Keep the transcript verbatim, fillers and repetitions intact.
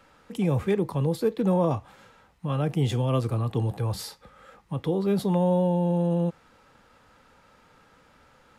秋が増える可能性っていうのは、まあ、なきにしもあらずかなと思ってます。まあ、当然その